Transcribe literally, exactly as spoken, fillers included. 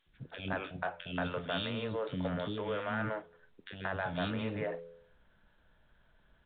a, a, a los amigos como tú, hermano, a la familia.